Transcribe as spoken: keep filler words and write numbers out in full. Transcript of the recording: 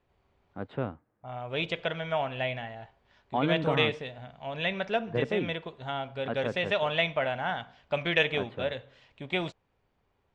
अच्छा। हाँ, वही चक्कर में मैं ऑनलाइन आया, क्योंकि मैं ऑनलाइन थोड़े कहाँ? से ऑनलाइन मतलब घर पे जैसे ही? मेरे को, हाँ, घर घर अच्छा से अच्छा ऐसे अच्छा। ऑनलाइन पढ़ा ना, कंप्यूटर के अच्छा। ऊपर, क्योंकि